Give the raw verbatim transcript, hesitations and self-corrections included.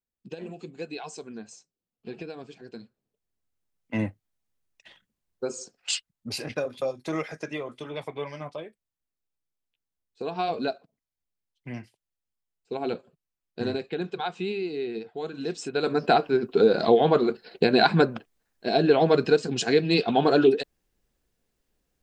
ده اللي ممكن بجد يعصب الناس، غير كده ما فيش حاجه تانية. مم. بس بس انت قلت له الحته دي، قلت له ياخد باله منها طيب؟ بصراحه لا. مم. بصراحه لا. يعني انا مم. اتكلمت معاه في حوار اللبس ده لما انت قعدت، او عمر، يعني احمد قال لي لعمر انت لبسك مش عاجبني، اما عمر قال له